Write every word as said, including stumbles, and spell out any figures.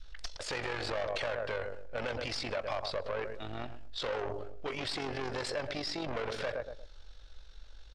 say there's a character, an N P C that pops up, right? Mm-hmm. So what you see through this N P C might affect